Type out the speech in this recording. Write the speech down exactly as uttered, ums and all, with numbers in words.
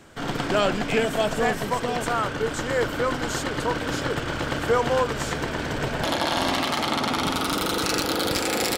Yo, you care if I throw some stuff? Time, bitch. Yeah, film this shit, talk this shit. Film all this shit.